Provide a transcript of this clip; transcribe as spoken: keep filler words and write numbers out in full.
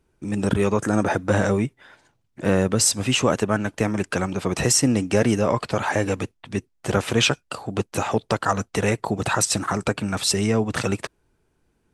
من الرياضات اللي انا بحبها قوي. آه، بس مفيش وقت بقى انك تعمل الكلام ده، فبتحس ان الجري ده اكتر حاجة بت بترفرشك وبتحطك على التراك وبتحسن حالتك النفسية وبتخليك